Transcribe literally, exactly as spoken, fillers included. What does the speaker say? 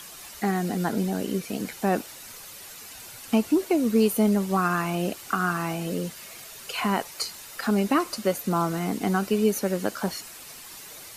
um, and let me know what you think. But I think the reason why I kept coming back to this moment, and I'll give you sort of the cliff